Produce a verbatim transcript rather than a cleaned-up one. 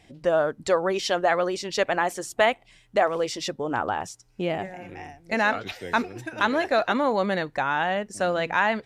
the duration of that relationship, and I suspect that relationship will not last. Yeah, yeah. Amen. And I'm, I'm, I'm like a, I'm a woman of God, so like I'm,